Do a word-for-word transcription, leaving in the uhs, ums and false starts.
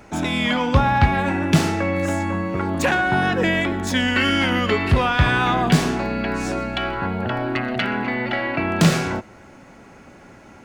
He laughs, turning to the clouds.